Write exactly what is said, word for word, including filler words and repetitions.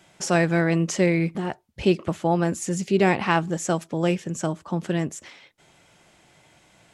over into that peak performance is if you don't have the self-belief and self-confidence